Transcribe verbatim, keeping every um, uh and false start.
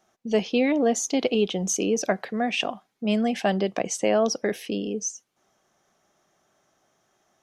The here listed agencies are commercial, mainly funded by sales or fees.